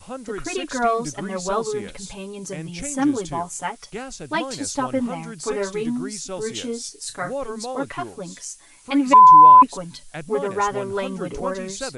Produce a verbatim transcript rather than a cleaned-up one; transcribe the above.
The pretty girls and their well-groomed companions of the assembly ball set like to stop in there for their rings, brooches, scarfpins, or cufflinks, and very frequent were the rather languid orders,